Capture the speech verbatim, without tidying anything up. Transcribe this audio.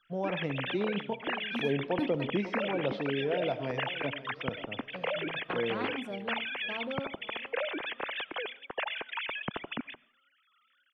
Como argentino fue importantísimo en la subida de las ventas. O sea, eh, Acá, ¿no sabes lo caro